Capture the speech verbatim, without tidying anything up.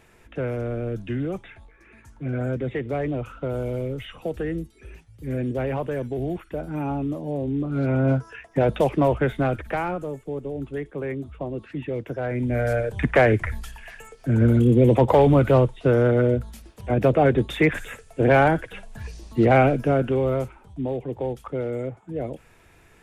uh, duurt. Uh, er zit weinig uh, schot in. En wij hadden er behoefte aan om uh, ja, toch nog eens naar het kader voor de ontwikkeling van het fysioterrein uh, te kijken. Uh, we willen voorkomen dat uh, ja, dat uit het zicht raakt. Ja, daardoor mogelijk ook... Uh, ja,